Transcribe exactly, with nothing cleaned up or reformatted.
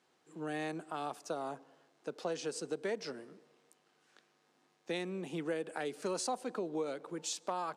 ran after the pleasures of the bedroom. Then he read a philosophical work which sparked